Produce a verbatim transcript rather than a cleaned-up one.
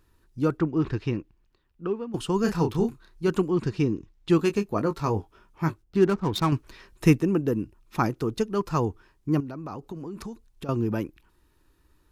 do Trung ương thực hiện. Đối với một số gói thầu thuốc do Trung ương thực hiện chưa có kết quả đấu thầu hoặc chưa đấu thầu xong, thì tỉnh Bình Định phải tổ chức đấu thầu nhằm đảm bảo cung ứng thuốc cho người bệnh.